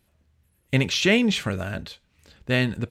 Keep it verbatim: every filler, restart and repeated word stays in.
In exchange for that, then the